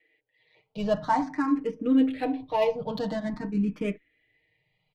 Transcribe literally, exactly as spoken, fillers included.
Dieser Preiskampf ist nur mit Kampfpreisen unter der Rentabilität